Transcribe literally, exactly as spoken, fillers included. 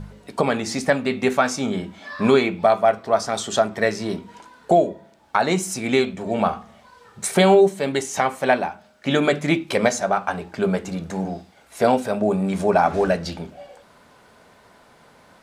comme le système de défense ye no e Bavard trois cent soixante-treize ye ko ale sigile duguma fen o fen be sanfɛla la kilomètre kɛmɛ saba ani kilomètre duuru fen o fen bo niveau la bo la jigin